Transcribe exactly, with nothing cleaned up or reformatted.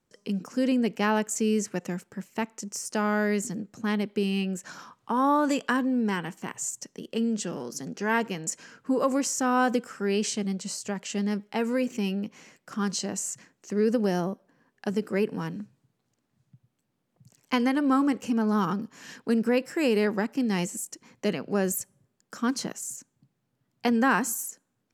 including the galaxies with their perfected stars and planet beings, all the unmanifest, the angels and dragons who oversaw the creation and destruction of everything conscious through the will of the Great One. And then a moment came along when Great Creator recognized that it was conscious, and thus